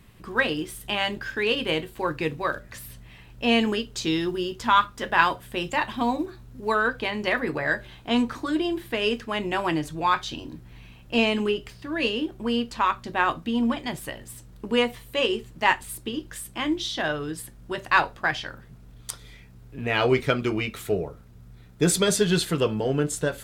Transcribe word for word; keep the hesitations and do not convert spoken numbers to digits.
grace and created for good works. In week two, we talked about faith at home, work, and everywhere, including faith when no one is watching. In week three, we talked about being witnesses with faith that speaks and shows without pressure. Now we come to week four. This message is for the moments that